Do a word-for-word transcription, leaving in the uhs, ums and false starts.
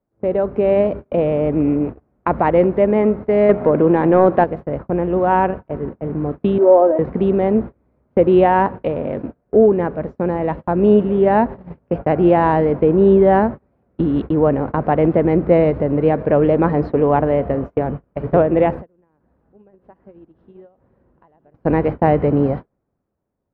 pero que eh, aparentemente por una nota que se dejó en el lugar, el, el motivo del crimen sería eh, una persona de la familia que estaría detenida y, y bueno, aparentemente tendría problemas en su lugar de detención. Esto vendría a ser una, un mensaje dirigido a la persona que está detenida.